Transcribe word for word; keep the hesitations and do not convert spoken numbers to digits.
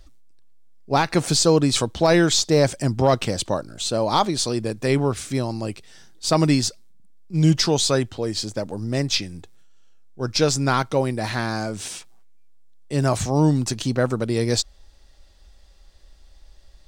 lack of facilities for players, staff, and broadcast partners. So obviously that they were feeling like some of these neutral site places that were mentioned were just not going to have enough room to keep everybody, I guess.